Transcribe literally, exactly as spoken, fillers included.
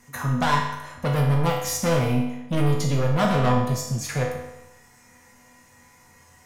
come back, but then the next day you need to do another long distance trip.